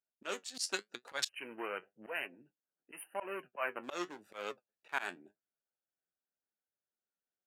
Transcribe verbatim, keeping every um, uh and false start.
Notice that the question word when is followed by the modal verb can.